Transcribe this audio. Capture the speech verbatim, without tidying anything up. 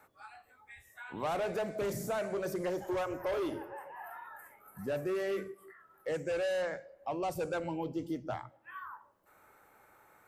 Warajam pesan buna singgah tuan toi. Jadi etere Allah sedang menguji kita.